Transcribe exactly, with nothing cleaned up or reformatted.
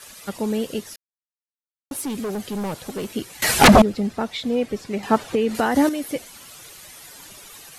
इलाकों में एक सौ अस्सी लोगों की मौत हो गई थी। अभियोजन पक्ष ने पिछले हफ्ते बारह में से